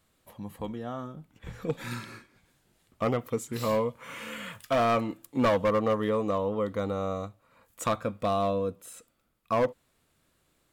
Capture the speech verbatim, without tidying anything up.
homophobia. On a pussy hole. Um, no, but on a real note, we're gonna talk about our